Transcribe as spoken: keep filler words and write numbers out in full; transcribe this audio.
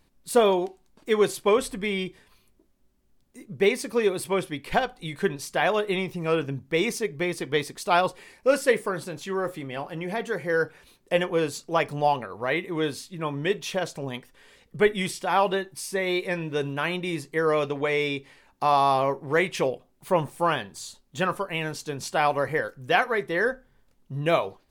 So it was supposed to be, basically it was supposed to be kept. You couldn't style it anything other than basic, basic, basic styles. Let's say, for instance, you were a female and you had your hair and it was like longer, right? It was, you know, mid chest length, but you styled it, say in the nineties era, the way uh, Rachel from Friends, Jennifer Aniston, styled her hair. That right there, no,